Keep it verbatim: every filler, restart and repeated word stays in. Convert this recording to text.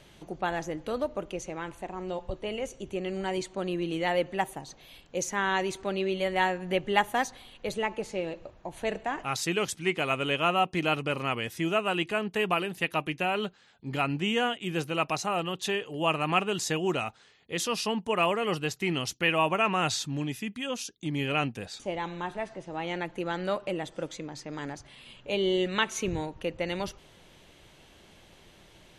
ocupadas del todo porque se van cerrando hoteles y tienen una disponibilidad de plazas. Esa disponibilidad de plazas es la que se oferta. Así lo explica la delegada Pilar Bernabé. Ciudad de Alicante, Valencia Capital, Gandía y desde la pasada noche Guardamar del Segura. Esos son por ahora los destinos, pero habrá más municipios y migrantes. Serán más las que se vayan activando en las próximas semanas. El máximo que tenemos